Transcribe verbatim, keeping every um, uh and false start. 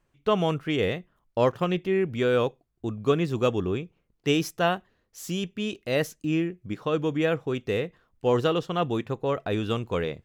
বিত্তমন্ত্ৰীয়ে অৰ্থনীতিৰ ব্যয়ক উদগনি যোগাবলৈ তেইশটা চিপিএছইৰ বিষয়ববীয়াৰ সৈতে পৰ্যালোচনা বৈঠকৰ আয়োজন কৰে